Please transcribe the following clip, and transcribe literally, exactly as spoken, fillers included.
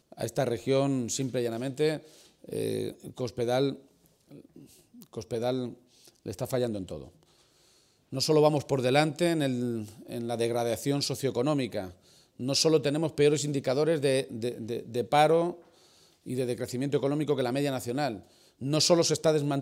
a esta región, simple y llanamente, eh, Cospedal, Cospedal le está fallando en todo. No solo vamos por delante en, el, en la degradación socioeconómica, no solo tenemos peores indicadores de, de, de, de paro y de decrecimiento económico que la media nacional, no solo se está desmantelando